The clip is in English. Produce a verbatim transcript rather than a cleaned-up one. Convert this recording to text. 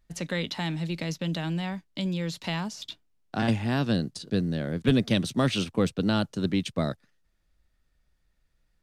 It's a great time. Have you guys been down there in years past? I haven't been there. I've been to Campus Martius, of course, but not to the beach bar.